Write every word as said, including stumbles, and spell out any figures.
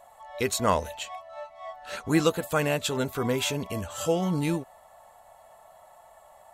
It's knowledge. We look at financial information in whole new